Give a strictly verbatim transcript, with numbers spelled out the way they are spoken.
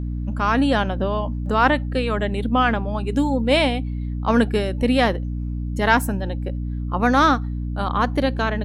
காலியானதோ துவாரகையோட நிர்மாணமோ எதுவுமே அவனுக்கு தெரியாது ஜராசந்தனுக்கு. அவனா ஆத்திரக்காரனுக்கு